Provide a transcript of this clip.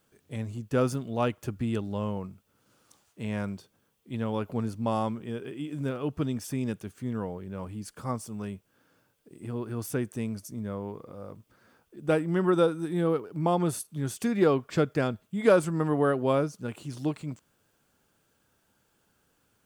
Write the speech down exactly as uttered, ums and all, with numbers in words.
and he doesn't like to be alone. And, you know, like when his mom, in the opening scene at the funeral, you know, he's constantly, he'll he'll say things, you know, uh, that, remember that, you know, Mama's, you know, studio shut down. You guys remember where it was? Like he's looking.